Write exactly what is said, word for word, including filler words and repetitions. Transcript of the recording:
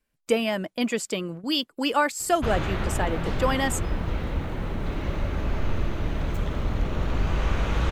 damn interesting week. We are so glad you've decided to join us.